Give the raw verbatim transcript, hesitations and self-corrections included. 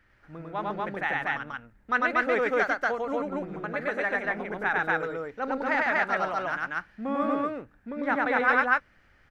มึงว่ามึงว่ามึงแฝดมันมันไม่เคยเคยจะโทษลูกลูกมันไม่เคยแสดงมึงเป็นแฝดเลยแล้วมึงให้แฝดตลอดนะมึงมึงอย่าไปรัก